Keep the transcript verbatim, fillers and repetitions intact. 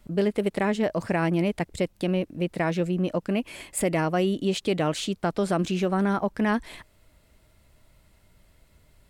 byly ty vitráže ochráněny, tak před těmi vitrážovými okny se dávají ještě další tato zamřížovaná okna.